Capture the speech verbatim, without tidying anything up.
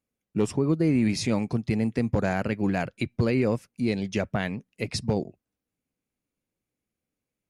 Los juegos de división contienen temporada regular y playoff y en el Japan X-Bowl.